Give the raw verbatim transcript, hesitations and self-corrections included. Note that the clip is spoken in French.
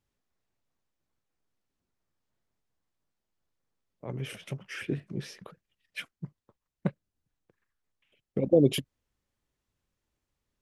Ah, mais je vais t'enculer. Mais c'est quoi? Mais attends, mais tu